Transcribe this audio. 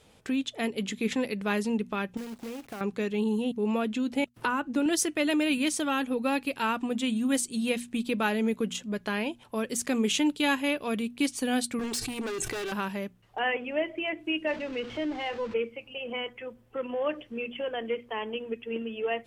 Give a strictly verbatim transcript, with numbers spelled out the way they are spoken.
Outreach and educational advising department में काम कर रही हैं, वो मौजूद हैं। आप दोनों से पहले मेरा ये सवाल होगा कि आप मुझे U S E F P के बारे में कुछ बताएं और इसका मिशन क्या है और ये किस तरह स्टूडेंट्स की मदद कर रहा है। U S E F P का जो मिशन है वो बेसिकली है to promote mutual understanding between the U S